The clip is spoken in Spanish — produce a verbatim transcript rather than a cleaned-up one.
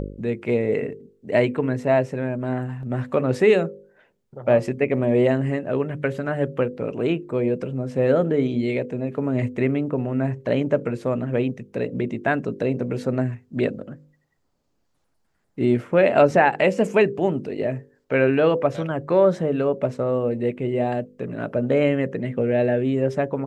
de que de ahí comencé a hacerme más, más conocido. Para Ajá. decirte que me veían gen- algunas personas de Puerto Rico y otros no sé de dónde, y llegué a tener como en streaming como unas treinta personas, veinte tre- veinte y tanto, treinta personas viéndome. Y fue, o sea, ese fue el punto ya. Pero luego pasó Claro. una cosa y luego pasó ya que ya terminó la pandemia, tenías que volver a la vida, o sea, como